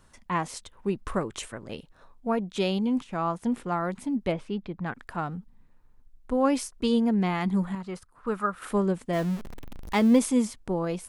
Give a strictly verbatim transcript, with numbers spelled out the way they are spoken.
asked reproachfully, why Jane and Charles and Florence and Bessie did not come. Boyce being a man who had his quiver full of them, and Missus Boyce